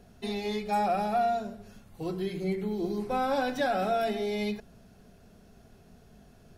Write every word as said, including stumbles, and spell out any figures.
खुद ही डूबा जाएगा।